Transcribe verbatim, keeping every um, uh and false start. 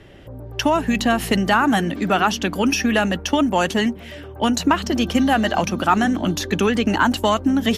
Torhüter Finn Dahmen überraschte Grundschüler mit Turnbeuteln und machte die Kinder mit Autogrammen und geduldigen Antworten richtig